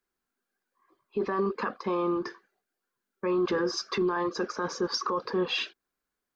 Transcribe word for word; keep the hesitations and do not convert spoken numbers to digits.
He then captained Rangers to nine successive Scottish